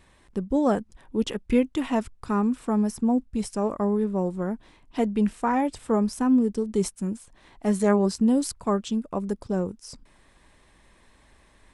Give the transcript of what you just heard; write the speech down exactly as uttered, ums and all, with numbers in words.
The bullet, which appeared to have come from a small pistol or revolver, had been fired from some little distance, as there was no scorching of the clothes.